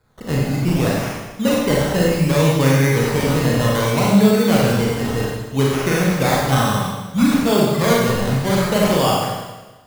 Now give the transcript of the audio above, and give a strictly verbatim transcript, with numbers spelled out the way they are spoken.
Note that Cindy knows where your description is over one million other businesses with Stearns dot com. Use code CURVIN for a special offer.